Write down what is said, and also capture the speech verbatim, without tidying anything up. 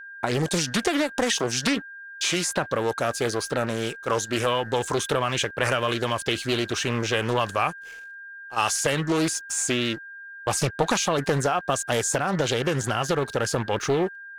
A jemu to vždy tak nejak prešlo, vždy. Čistá provokácia zo strany Crosbyho, bol frustrovaný, však prehrávali doma v tej chvíli, tuším, že nula dva. A Saint Louis si vlastne pokašľali ten zápas a je sranda, že jeden z názorov, ktoré som počul,